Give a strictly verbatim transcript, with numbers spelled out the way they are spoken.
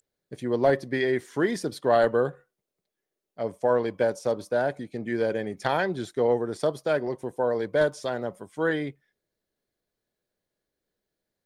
If you would like to be a free subscriber of Farley Bet Substack, you can do that anytime. Just go over to Substack, look for Farley Bet, sign up for free.